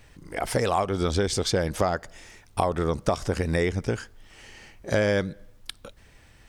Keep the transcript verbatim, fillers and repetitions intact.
ja, veel ouder dan zestig zijn, vaak ouder dan tachtig en negentig. Uh,